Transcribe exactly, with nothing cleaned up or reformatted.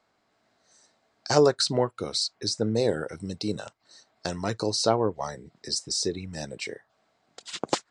Alex Morcos is the mayor of Medina and Michael Sauerwein is the city manager.